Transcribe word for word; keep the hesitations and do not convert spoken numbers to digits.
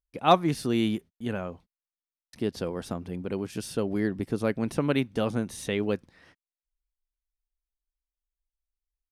obviously, you know, schizo or something, but it was just so weird because, like, when somebody doesn't say what